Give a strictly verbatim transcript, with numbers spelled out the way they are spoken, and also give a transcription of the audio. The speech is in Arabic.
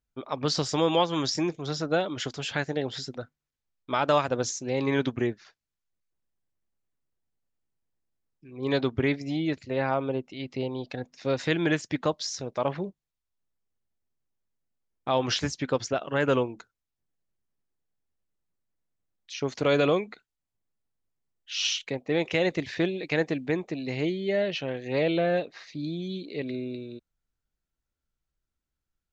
بص اصل أنا معظم الممثلين في المسلسل ده ما شفتهمش حاجه تانية غير المسلسل ده، ما عدا واحده بس اللي هي نينا دوبريف. نينا دوبريف دي تلاقيها عملت ايه تاني، كانت في فيلم ليسبي كابس تعرفه؟ او مش ليسبي كابس، لا رايدا لونج. شفت رايدا لونج؟ ش- كانت تقريبا كانت الفيلم، كانت البنت اللي هي شغاله في